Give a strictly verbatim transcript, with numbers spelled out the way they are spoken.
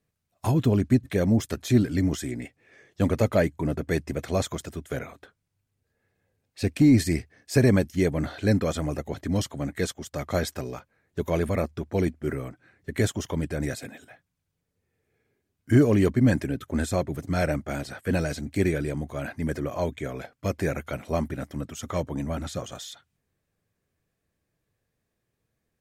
Auto oli pitkä ja musta Chill-limusiini, jonka takaikkunoita peittivät laskostetut verhot. Se kiisi Seremetjevon lentoasemalta kohti Moskovan keskustaa kaistalla, joka oli varattu politbyroon ja keskuskomitean jäsenille. Yö oli jo pimentynyt, kun he saapuivat määränpäänsä venäläisen kirjailijan mukaan nimetyllä aukiolle Patriarkan lampina tunnetussa kaupungin vanhassa osassa.